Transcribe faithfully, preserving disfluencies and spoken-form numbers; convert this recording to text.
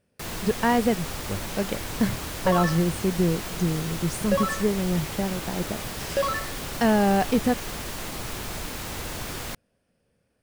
De A à Z. Ouais. Ok. Alors je vais essayer de, de, de synthétiser de manière claire et par étape. Euh, étape